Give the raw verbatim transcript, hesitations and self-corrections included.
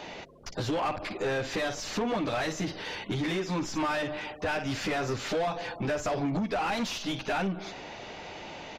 So ab äh, Vers fünfunddreißig, ich lese uns mal da die Verse vor und das ist auch ein guter Einstieg dann.